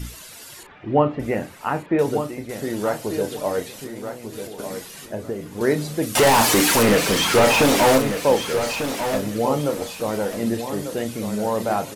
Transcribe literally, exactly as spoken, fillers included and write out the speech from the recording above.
Once again, I feel that Once these again, prerequisites are extremely important as they bridge the gap between a construction-owned focus and one that will start our industry thinking more about